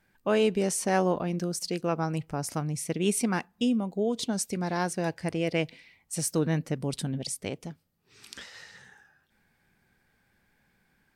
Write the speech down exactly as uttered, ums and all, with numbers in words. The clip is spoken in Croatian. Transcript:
o A B S L-u, o industriji globalnih poslovnih servisima i mogućnostima razvoja karijere za studente Burch univerziteta.